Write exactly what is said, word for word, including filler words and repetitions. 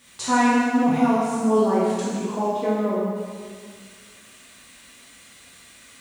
Time, nor health, nor life to be called your own.